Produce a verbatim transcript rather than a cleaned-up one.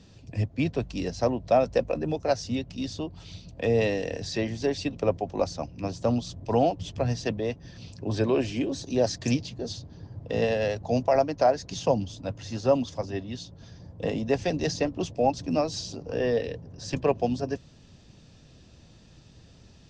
repito aqui, é salutar até para a democracia que isso eh, seja exercido pela população. Nós estamos prontos para receber os elogios e as críticas eh, como parlamentares que somos, né? Precisamos fazer isso eh, e defender sempre os pontos que nós eh, se propomos a defender.